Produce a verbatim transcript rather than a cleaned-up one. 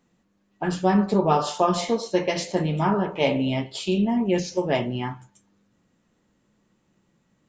Es van trobar els fòssils d'aquest animal a Kenya, Xina i Eslovènia.